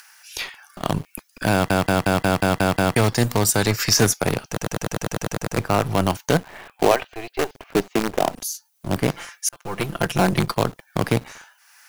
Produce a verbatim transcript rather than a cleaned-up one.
होते हैं बहुत सारे फिशेस पाए जाते हैं, are one of the world richest fishing grounds, okay, supporting Atlantic cost, okay.